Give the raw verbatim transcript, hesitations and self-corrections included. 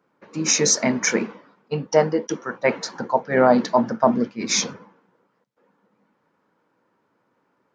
fictitious entry intended to protect the copyright of the publication.